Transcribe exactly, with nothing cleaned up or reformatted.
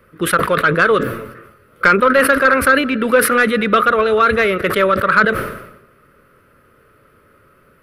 pusat kota Garut. Kantor Desa Karangsari diduga sengaja dibakar oleh warga yang kecewa terhadap